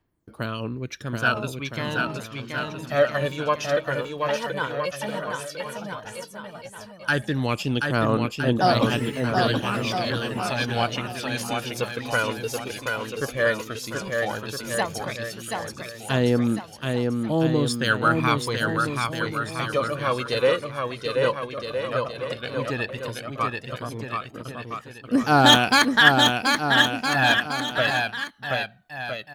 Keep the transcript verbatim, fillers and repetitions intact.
The Crown, which comes Crown, out this weekend. Out this weekend. Have you watched The Crown? Have you watched The Crown? It's a must. It's a must. It's a must. I've been watching The Crown, watching and I hadn't really watched it. So I'm watching three seasons of The Crown this week, preparing for season four. Sounds great. Sounds great. I am. I am almost there. We're halfway there. We're halfway there. I don't know how we did it. How we did it. How we did it. No, we did it because we did it because we did it. Uh, uh, uh, uh, but, but.